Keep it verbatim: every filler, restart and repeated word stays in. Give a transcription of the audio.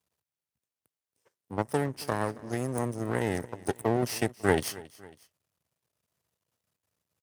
Mother and child lean on the rail of the old ship bridge.